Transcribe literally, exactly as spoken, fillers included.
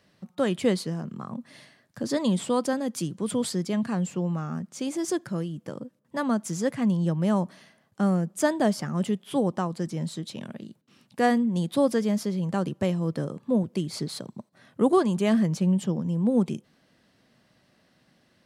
对，确实很忙。可是你说真的挤不出时间看书吗？其实是可以的，那么只是看你有没有呃，真的想要去做到这件事情而已，跟你做这件事情到底背后的目的是什么。如果你今天很清楚你目的